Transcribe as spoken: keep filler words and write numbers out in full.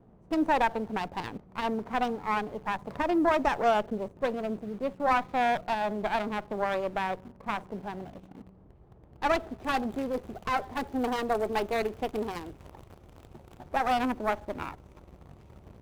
skins right up into my pan. I'm cutting on a plastic cutting board, that way I can just bring it into the dishwasher and I don't have to worry about cross-contamination. I like to try to do this without touching the handle with my dirty chicken hands. That way I don't have to wash the knob.